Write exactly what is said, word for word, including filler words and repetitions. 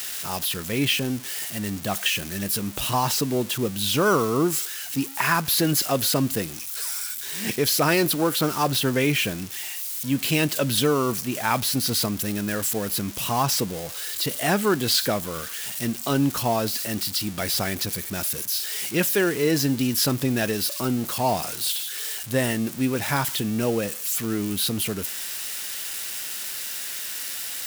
observation and induction. And it's impossible to observe the absence of something. If science works on observation, you can't observe the absence of something, and therefore it's impossible to ever discover an uncaused entity by scientific methods. If there is indeed something that is uncaused, then we would have to know it through some sort of